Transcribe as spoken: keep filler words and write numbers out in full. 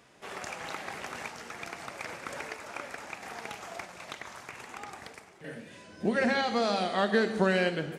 We're going to have uh, our good friend